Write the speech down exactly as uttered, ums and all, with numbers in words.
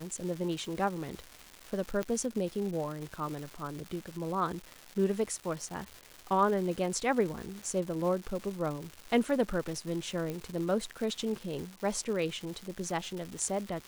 and the Venetian government, for the purpose of making war in common upon the Duke of Milan, Ludovic Sforza, on and against everyone, save the Lord Pope of Rome, and for the purpose of ensuring to the most Christian king restoration to the possession of the said Duchy